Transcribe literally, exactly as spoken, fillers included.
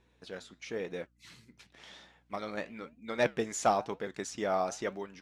cioè succede, ma non è, no- non è pensato perché sia, sia buon